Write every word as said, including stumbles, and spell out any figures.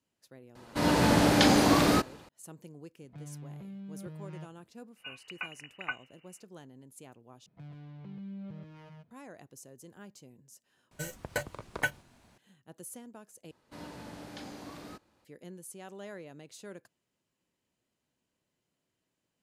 Radio. Something Wicked This Way was recorded on October first, two thousand twelve at West of Lennon in Seattle, Washington. Prior episodes in iTunes. At the Sandbox eight. If you're in the Seattle area, make sure to